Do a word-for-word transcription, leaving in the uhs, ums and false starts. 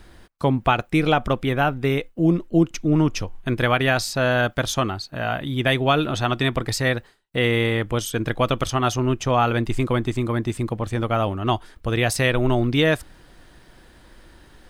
compartir la propiedad de un, un ucho entre varias eh, personas. Eh, y da igual, o sea, no tiene por qué ser eh, pues entre cuatro personas un ucho al veinticinco, veinticinco, veinticinco por ciento cada uno. No, podría ser uno un diez.